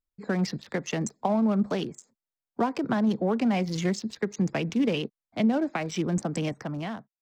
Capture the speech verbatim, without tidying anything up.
recurring subscriptions all in one place. Rocket Money organizes your subscriptions by due date and notifies you when something is coming up.